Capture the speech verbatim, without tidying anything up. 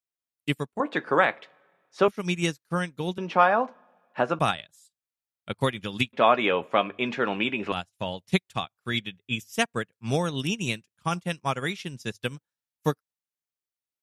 If reports are correct, social media's current golden child has a bias. According to leaked audio from internal meetings last fall, TikTok created a separate, more lenient content moderation system for